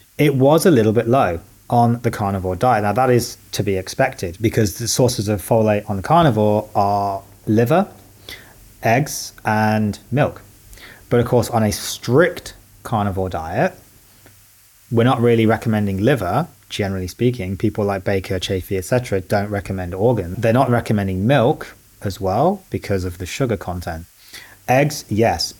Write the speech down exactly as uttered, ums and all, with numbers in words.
it was a little bit low on the carnivore diet. Now, that is to be expected because the sources of folate on carnivore are liver, eggs, and milk. But of course, on a strict carnivore diet, we're not really recommending liver, generally speaking. People like Baker, Chaffee, et cetera don't recommend organ. They're not recommending milk as well because of the sugar content. Eggs, yes,